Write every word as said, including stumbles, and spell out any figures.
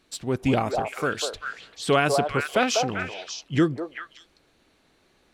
with the author first. So as a professional, you're